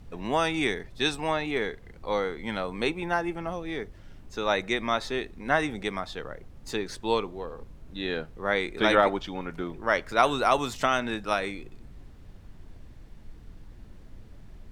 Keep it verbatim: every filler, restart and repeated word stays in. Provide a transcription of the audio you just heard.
one year, just one year, or you know, maybe not even a whole year, to like get my shit, not even get my shit right, to explore the world. Yeah. Right. Figure like, out what you want to do. Right, because I was I was trying to like,